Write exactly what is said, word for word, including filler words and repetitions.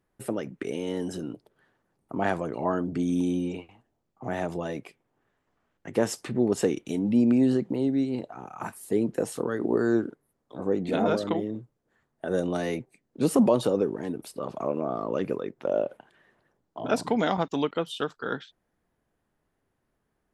different like bands, and I might have like R and B. I might have like I guess people would say indie music, maybe. I, I think that's the right word, or right Yeah, genre. that's I cool. mean, and then like just a bunch of other random stuff. I don't know. I like it like that. That's cool, Um, man. I'll have to look up Surf Curse.